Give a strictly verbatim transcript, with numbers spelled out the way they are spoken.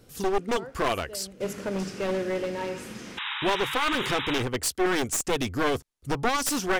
fluid milk products. Is coming together really nice. While the farming company have experienced steady growth, the bosses recognize